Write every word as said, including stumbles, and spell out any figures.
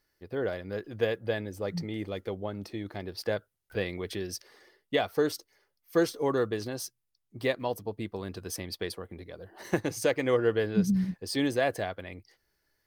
Your third item that that then is like to me like the one two kind of step thing, which is yeah first first order of business, get multiple people into the same space working together. Second order of business, mm-hmm. as soon as that's happening,